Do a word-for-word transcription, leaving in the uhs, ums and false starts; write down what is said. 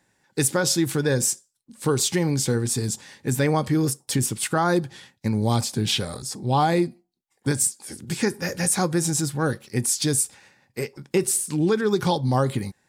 especially for this, for streaming services, is they want people to subscribe and watch their shows. Why? That's because that, that's how businesses work. It's just, it, it's literally called marketing.